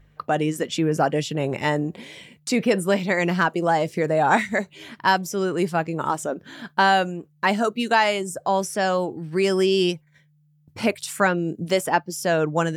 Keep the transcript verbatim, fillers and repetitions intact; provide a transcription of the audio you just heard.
buddies that she was auditioning, and two kids later in a happy life, here they are. Absolutely fucking awesome. Um, I hope you guys also really picked from this episode one of